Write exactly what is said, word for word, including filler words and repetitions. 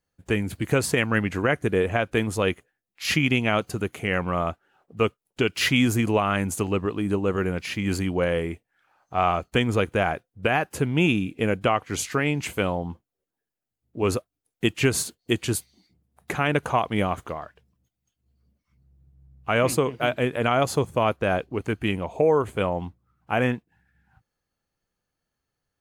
things, because Sam Raimi directed it, it had things like cheating out to the camera, the the cheesy lines deliberately delivered in a cheesy way, uh, things like that. That to me, in a Doctor Strange film, was it just it just kind of caught me off guard. I also I, and I also thought that with it being a horror film, I didn't.